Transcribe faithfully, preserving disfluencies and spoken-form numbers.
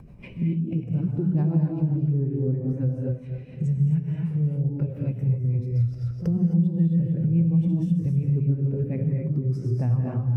И едва тогава можем да говорим за, за, за някакво перфектно нещо. Това може да е перфектно. Ние можем да се стремим да бъдем перфектни, като го създаваме.